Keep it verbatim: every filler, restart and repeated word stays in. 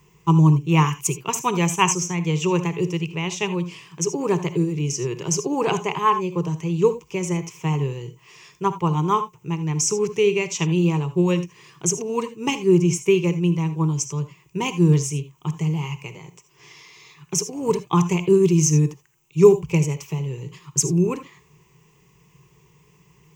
Amon játszik. Azt mondja a százhuszonegyes Zsoltár ötödik verse, hogy az Úr a te őriződ, az Úr a te árnyékod a te jobb kezed felől. Nappal a nap meg nem szúr téged, sem éjjel a hold. Az Úr megőriz téged minden gonosztól, megőrzi a te lelkedet. Az Úr a te őriződ jobb kezed felől. Az Úr